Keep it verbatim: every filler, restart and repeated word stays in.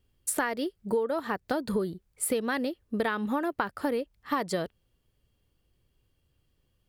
ସାରି ଗୋଡ଼ ହାତ ଧୋଇ ସେମାନେ ବ୍ରାହ୍ମଣ ପାଖରେ ହାଜର।